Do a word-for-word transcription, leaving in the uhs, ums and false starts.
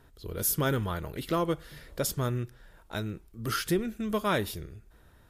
So, das ist meine Meinung. Ich glaube, dass man an bestimmten Bereichen